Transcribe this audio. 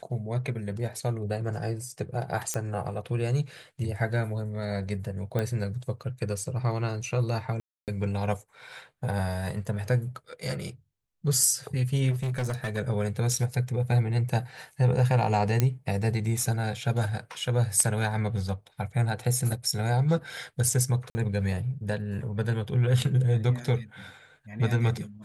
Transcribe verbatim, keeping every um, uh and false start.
ومواكب اللي بيحصل ودايما عايز تبقى احسن على طول يعني. دي حاجة مهمة جدا وكويس انك بتفكر كده الصراحة، وانا ان شاء الله هحاول باللي اعرفه. آه انت محتاج يعني، بص في في في كذا حاجة. الأول أنت بس محتاج تبقى فاهم إن أنت هتبقى داخل على إعدادي. إعدادي دي سنة شبه شبه الثانوية عامة بالظبط، حرفيا هتحس إنك في ثانوية عامة بس اسمك طالب جامعي. ده ال... وبدل ما تقول يعني ايه للدكتور، اعدادي؟ يعني ايه بدل ما اعدادي؟